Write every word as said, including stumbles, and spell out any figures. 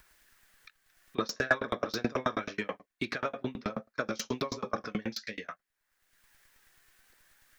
L'estel representa la regió i cada punta cadascun dels departaments que hi ha.